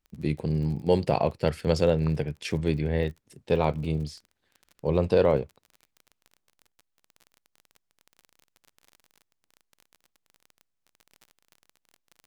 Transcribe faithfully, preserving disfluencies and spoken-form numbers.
بيكون ممتع اكتر في مثلا إن انت تشوف فيديوهات، تلعب جيمز. ولا انت ايه رأيك؟